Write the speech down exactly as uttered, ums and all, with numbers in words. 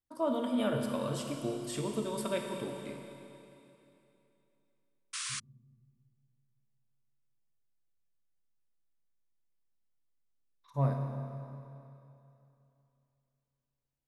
阪はどの辺にあるんですか？私結構仕事で大阪行くこと多くて。はい。